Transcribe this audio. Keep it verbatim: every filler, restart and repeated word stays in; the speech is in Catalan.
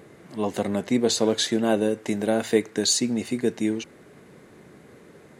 L'alternativa seleccionada tindrà efectes significatius